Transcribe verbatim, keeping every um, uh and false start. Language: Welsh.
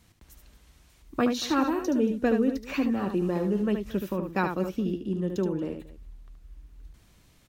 Mae'n siarad am ei bywyd cynnar i mewn i'r meicroffon gafodd hi i Nadolig.